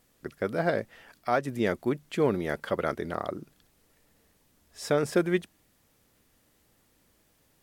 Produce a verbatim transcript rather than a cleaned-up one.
ਕਰਦਾ ਹੈ। ਅੱਜ ਦੀਆਂ ਕੁਝ ਚੋਣਵੀਆਂ ਖਬਰਾਂ ਦੇ ਨਾਲ ਸੰਸਦ ਵਿੱਚ